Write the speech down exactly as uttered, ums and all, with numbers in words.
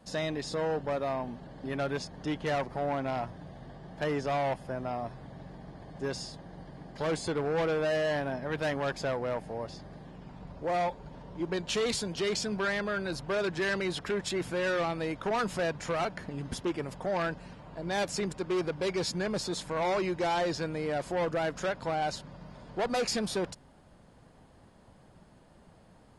Sandy soil, but um, you know, this decalb corn uh, pays off, and uh, just close to the water there, and uh, everything works out well for us. Well, you've been chasing Jason Brammer and his brother Jeremy as a crew chief there on the corn-fed truck, speaking of corn, and that seems to be the biggest nemesis for all you guys in the uh, four-wheel drive truck class. What makes him so